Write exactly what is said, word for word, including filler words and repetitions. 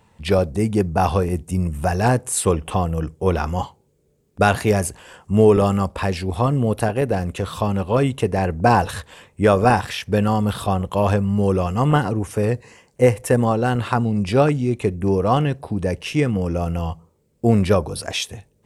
جاده بهاءالدین ولد سلطان العلما. برخی از مولانا پژوهان معتقدند که خانقاهی که در بلخ یا وخش به نام خانقاه مولانا معروفه احتمالاً همون جاییه که دوران کودکی مولانا اونجا گذشته.